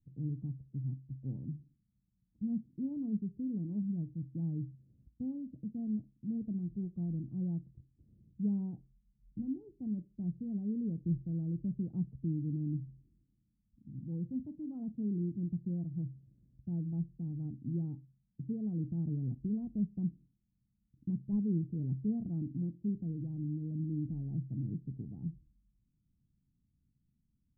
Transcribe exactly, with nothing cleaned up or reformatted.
oli kaksituhattakolme. No luonnollisesti silloin ohjaukset jäi pois sen muutaman kuukauden ajaksi. Ja mä muistan, että siellä yliopistolla oli tosi aktiivinen, voisi ehkä kuvailla, että se oli liikuntakerho tai vastaava. Ja siellä oli tarjolla pilatesta. Mä kävin siellä kerran, mutta siitä ei jäänyt mulle minkäänlaista muistikuvaa.